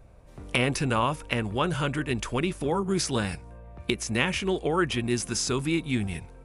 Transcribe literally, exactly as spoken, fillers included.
Antonov An one hundred twenty-four Ruslan. Its national origin is the Soviet Union.